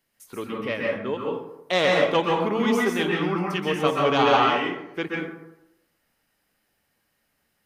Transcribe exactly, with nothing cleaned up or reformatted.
dicendo, è Tom Cruise nell'ultimo Samurai, perché